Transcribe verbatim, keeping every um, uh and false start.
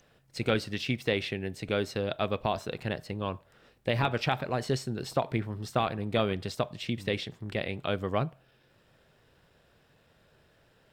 to go to the tube station and to go to other parts that are connecting on. They have a traffic light system that stop people from starting and going to stop the tube station from getting overrun.